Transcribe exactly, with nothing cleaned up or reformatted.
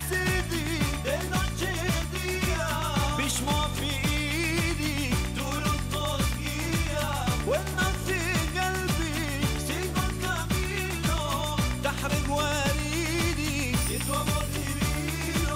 سيدي de noche día بشموع في ايدي طول الطريق والنار في قلبي sigo el camino تحرق وريدي